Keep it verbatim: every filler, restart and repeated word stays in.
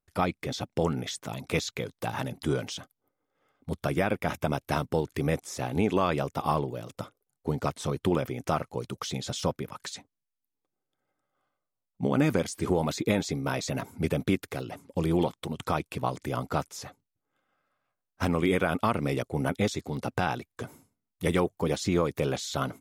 kaikkensa ponnistaen keskeyttää hänen työnsä. Mutta järkähtämättä hän poltti metsää niin laajalta alueelta, kuin katsoi tuleviin tarkoituksiinsa sopivaksi. Mua Eversti huomasi ensimmäisenä, miten pitkälle oli ulottunut kaikkivaltiaan katse. Hän oli erään armeijakunnan esikuntapäällikkö, ja joukkoja sijoitellessaan